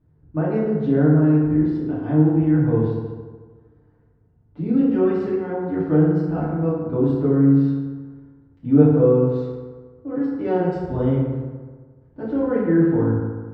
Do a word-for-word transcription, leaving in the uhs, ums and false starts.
My name is Jeremiah Pierce, and I will be your host. Do you enjoy sitting around with your friends talking about ghost stories, U F Os, or just the unexplained? That's what we're here for.